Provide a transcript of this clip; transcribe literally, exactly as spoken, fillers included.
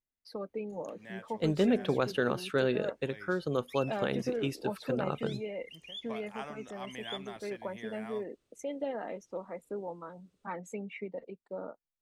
Endemic to Western Australia, it occurs on the floodplains east of Carnarvon. Okay. But I don't, I mean, I'm not sitting here. 现在来说，还是我们蛮兴趣的一个